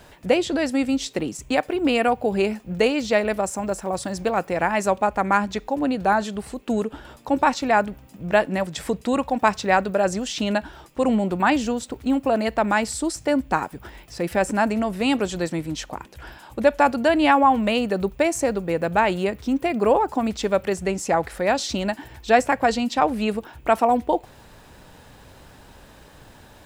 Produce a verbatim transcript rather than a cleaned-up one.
desde dois mil e vinte e três e a primeira a ocorrer desde a elevação das relações bilaterais ao patamar de comunidade do futuro compartilhado, né, de futuro compartilhado Brasil-China por um mundo mais justo e um planeta mais sustentável. Isso aí foi assinado em novembro de dois mil e vinte e quatro. O deputado Daniel Almeida, do P C do B da Bahia, que integrou a comitiva presidencial que foi à China, já está com a gente ao vivo para falar um pouco